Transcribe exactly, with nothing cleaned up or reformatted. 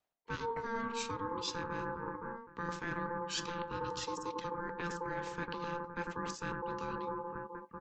کار شروع می شود با فراموش کردن چیزی که ما از موفقیت و فرصت می دانیم.